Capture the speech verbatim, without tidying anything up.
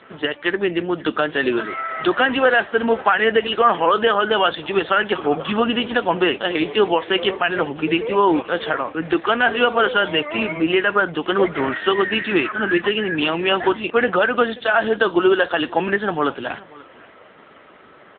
Jacket पिंधि मु दुकान चलीगली दुकान जी रास्ते में पानी देखिए कौन हलदिया हलदिया बासुची बेसर किए हगी भगी देती ना कंबे हो वर्षे किए पानी हगी देती छाड़ दुकान आसवा सर देखी बिलेटा पूरा दुकान को ध्वंस कर देते भीतर कि मियाँ मियाँ कर घर को चाह सहित गुलगुला खाली कम्बिनेसन भल था।